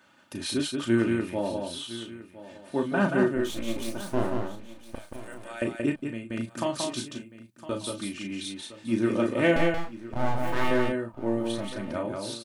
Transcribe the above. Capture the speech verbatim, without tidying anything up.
This is clearly false. For matter it may be constituted of species, either of air, fire, or something else,